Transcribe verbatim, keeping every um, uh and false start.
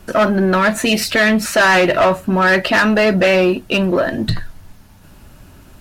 on the northeastern side of Morecambe Bay, England.